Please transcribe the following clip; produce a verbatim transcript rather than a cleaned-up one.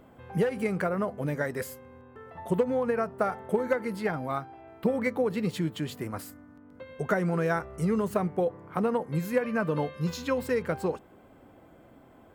宮城県からのお願いです。子どもを狙った声掛け事案は登下校時に集中しています。お買い物や犬の散歩、花の水やりなどの日常生活を